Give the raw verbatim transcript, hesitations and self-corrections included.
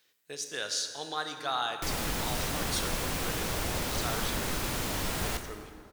It's this: Almighty God, all hearts are open, desires from